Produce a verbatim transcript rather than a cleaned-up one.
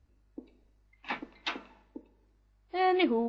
Anywho.